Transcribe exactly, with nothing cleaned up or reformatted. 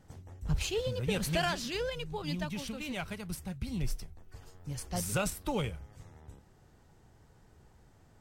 Вообще я не да помню. Нет, Старожилы не, не помню такого. Не удешевления, а хотя бы стабильности. Не стабильности. Застоя.